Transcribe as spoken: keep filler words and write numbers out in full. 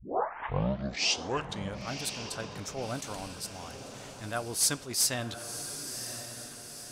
Selecting it, I'm just going to type Control Enter on this line, and that will simply send